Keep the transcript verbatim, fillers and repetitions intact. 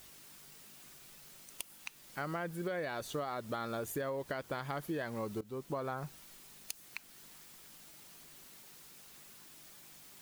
Amea di be yeasrɔ̃ agbalẽ siawo katã hafi yeaŋlɔ dodokpɔ la.